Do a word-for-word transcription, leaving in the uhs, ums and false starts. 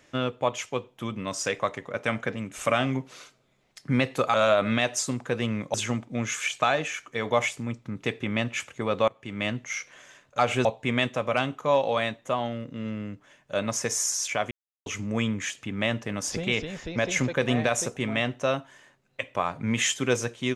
uh, podes pôr tudo, não sei, qualquer, co- até um bocadinho de frango. Meto, ah, mete-se um bocadinho, às vezes um- uns vegetais. Eu gosto muito de meter pimentos porque eu adoro pimentos. Às vezes ou pimenta branca ou então um, ah, não sei se já vi aqueles moinhos de pimenta e não sei o Sim, quê. sim, sim, sim, Metes um sei como bocadinho é, sei dessa como é. pimenta, epá, misturas aquilo.